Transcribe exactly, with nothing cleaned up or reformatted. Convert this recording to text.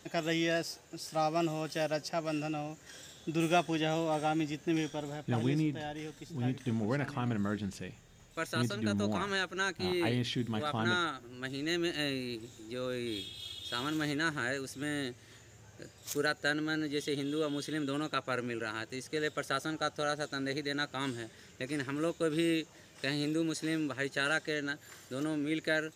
कर रही है। श्रावण हो चाहे रक्षाबंधन हो, दुर्गा पूजा हो, आगामी जितने भी पर्व है, तैयारी हो किसी तरह। प्रशासन का तो काम है अपना कि uh, वो अपना महीने में जो सावन महीना है उसमें पूरा तन मन, जैसे हिंदू और मुस्लिम दोनों का पर्व मिल रहा है, तो इसके लिए प्रशासन का थोड़ा सा तनदेही देना काम है। लेकिन हम लोग को भी कहीं हिंदू मुस्लिम भाईचारा के ना दोनों मिलकर